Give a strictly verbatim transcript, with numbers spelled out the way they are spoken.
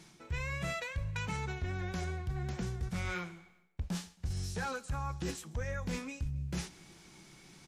Shallow talk is where we meet.